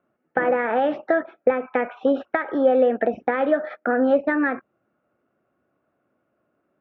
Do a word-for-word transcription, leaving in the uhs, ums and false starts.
Para esto, la taxista y el empresario comienzan a